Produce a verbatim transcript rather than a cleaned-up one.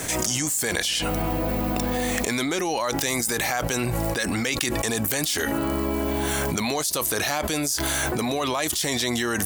you finish. In the middle are things that happen that make it an adventure. The more stuff that happens, the more life-changing your adventure